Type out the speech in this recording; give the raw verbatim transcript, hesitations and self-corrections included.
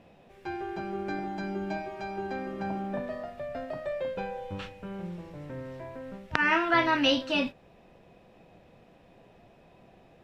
I'm gonna make it